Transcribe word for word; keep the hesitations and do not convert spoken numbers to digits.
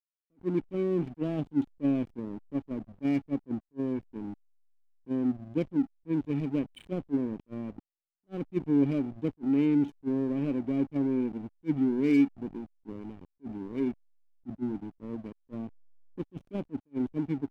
when the players blossom stuff or stuff like back up and push and, and different things that have that shuffle in it. Uh, a lot of people have different names for it. I had a guy tell me it was a figure eight, but it's well, not a figure eight to do with it though, but uh, it's a shuffle thing. Some people